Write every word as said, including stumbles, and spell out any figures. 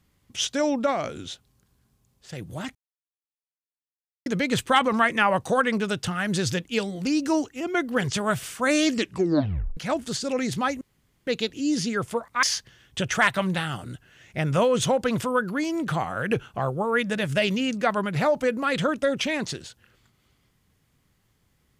still does. Say what? The biggest problem right now, according to the Times, is that illegal immigrants are afraid that health facilities might make it easier for us to track them down. And those hoping for a green card are worried that if they need government help, it might hurt their chances.